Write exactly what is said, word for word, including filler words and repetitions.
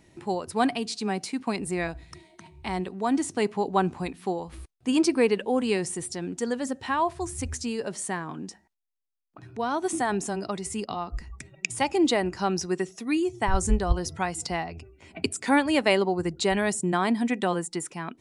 ports, one H D M I two point oh, and one DisplayPort one point four. The integrated audio system delivers a powerful sixty of sound, while the Samsung Odyssey Arc second gen comes with a three thousand dollar price tag. It's currently available with a generous nine hundred dollars discount.